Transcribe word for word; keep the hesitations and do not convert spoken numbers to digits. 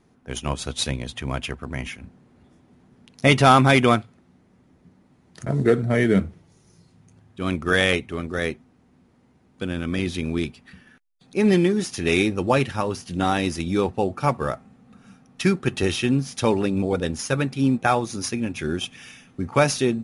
There's no such thing as too much information. Hey, Tom, how you doing? I'm good. How you doing? Doing great, doing great. Been an amazing week. In the news today, the White House denies a U F O cover-up. Two petitions totaling more than seventeen thousand signatures requested